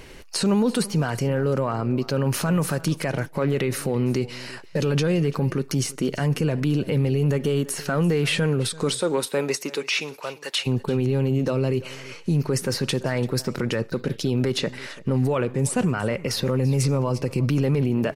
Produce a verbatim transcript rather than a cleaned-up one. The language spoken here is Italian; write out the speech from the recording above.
Sono molto stimati nel loro ambito, non fanno fatica a raccogliere i fondi. Per la gioia dei complottisti, anche la Bill e Melinda Gates Foundation lo scorso agosto ha investito cinquantacinque milioni di dollari in questa società e in questo progetto. Per chi invece non vuole pensar male, è solo l'ennesima volta che Bill e Melinda